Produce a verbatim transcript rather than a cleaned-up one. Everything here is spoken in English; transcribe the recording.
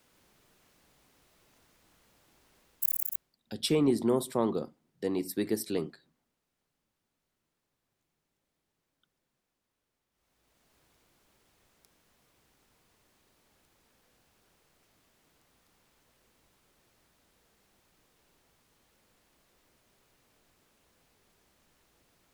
A chain is no stronger than its weakest link.